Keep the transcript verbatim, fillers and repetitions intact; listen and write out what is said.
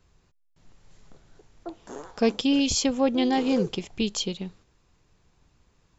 какие сегодня новинки в питере